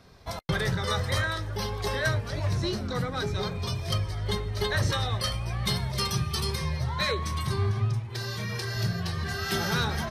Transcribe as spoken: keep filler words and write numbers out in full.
Pareja más, quedan, quedan cinco nomás, ¿eh? Eso. ¡Ey!